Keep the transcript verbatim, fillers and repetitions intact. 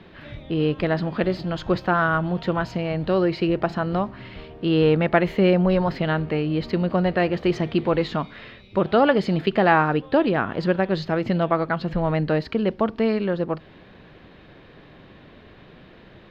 eh, que a las mujeres nos cuesta mucho más en todo y sigue pasando, y eh, me parece muy emocionante y estoy muy contenta de que estéis aquí por eso, por todo lo que significa la victoria. Es verdad que os estaba diciendo Paco Camps hace un momento, es que el deporte, los deportistas